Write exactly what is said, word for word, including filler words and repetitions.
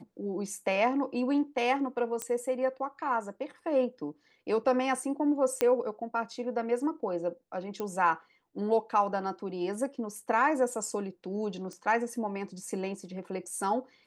o externo, e o interno para você seria a tua casa, perfeito. Eu também, assim como você, eu, eu compartilho da mesma coisa, a gente usar um local da natureza que nos traz essa solitude, nos traz esse momento de silêncio e de reflexão,